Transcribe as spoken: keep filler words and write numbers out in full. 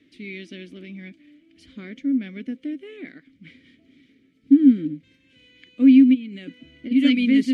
two years I was living here, it's hard to remember that they're there. Hmm. Oh, you mean, uh, you don't like mean this